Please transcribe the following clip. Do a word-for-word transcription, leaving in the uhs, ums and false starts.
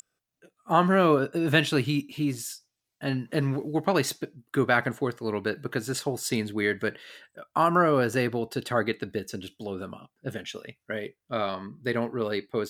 Amuro eventually he he's and and we'll probably sp- go back and forth a little bit because this whole scene's weird, but Amuro is able to target the bits and just blow them up eventually, right? Um, they don't really pose